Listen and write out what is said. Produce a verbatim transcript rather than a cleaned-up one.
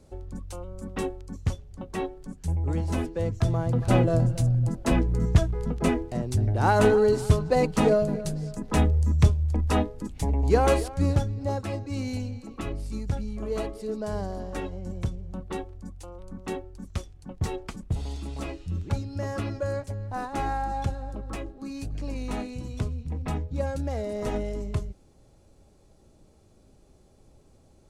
Respect my color, and I respect yours. Yours could never be superior to mine. Remember how we clean your mess.